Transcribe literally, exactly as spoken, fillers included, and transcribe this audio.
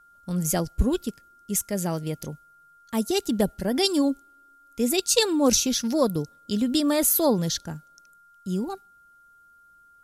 Он взял прутик и сказал ветру: «А я тебя прогоню. Ты зачем морщишь воду и любимое солнышко?» И он